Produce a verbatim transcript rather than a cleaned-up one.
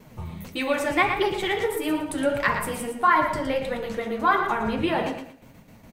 Viewers on Netflix shouldn't assume to look at season five till late twenty twenty-one or maybe early